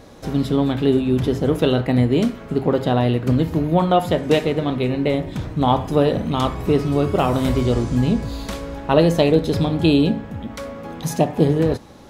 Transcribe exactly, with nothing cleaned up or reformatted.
ఫినిష్లో metal use చేశారు ఫిల్లర్కి అనేది. ఇది కూడా చాలా హైలైట్గా ఉంది. Two and half set back అయితే మనకి ఏంటంటే నార్త్ వై నార్త్ ఫేసింగ్ వైపు రావడం అయితే జరుగుతుంది. అలాగే సైడ్ వచ్చేసి మనకి స్టెప్